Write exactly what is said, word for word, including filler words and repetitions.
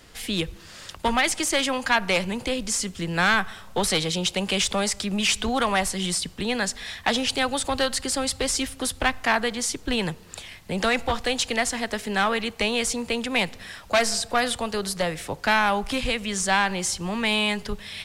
Por mais que seja um caderno interdisciplinar, ou seja, a gente tem questões que misturam essas disciplinas, a gente tem alguns conteúdos que são específicos para cada disciplina. Então, é importante que nessa reta final ele tenha esse entendimento. Quais, quais os conteúdos deve focar, o que revisar nesse momento.